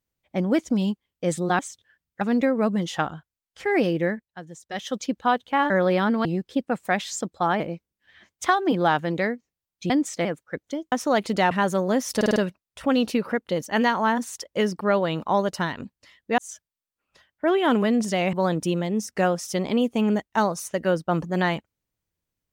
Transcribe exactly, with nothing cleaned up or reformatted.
And with me is last Ravindra Robinshaw, curator of the specialty podcast Early On When You Keep a Fresh Supply. Tell me, Lavender, do you stay of cryptids? I Select to Dab has a list of twenty-two cryptids, and that list is growing all the time. We have Early on Wednesday, and demons, ghosts, and anything else that goes bump in the night.